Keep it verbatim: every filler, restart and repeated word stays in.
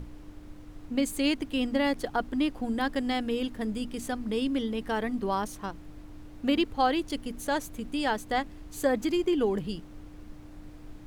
में सेह्त केंदरै च अपने खूनै कन्नै मेल खंदी किसम नेईं मिलने कारण दुआस हा। मेरी फौरी चकित्सा स्थिति आस्तै सर्जरी दी लोड़ ही।